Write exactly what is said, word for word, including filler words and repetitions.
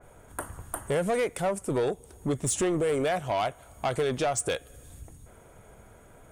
Now if I get comfortable with the string being that height, I can adjust it.